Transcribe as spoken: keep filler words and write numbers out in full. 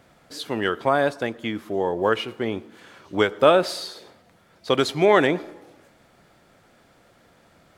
From your class, thank you for worshiping with us. So this morning,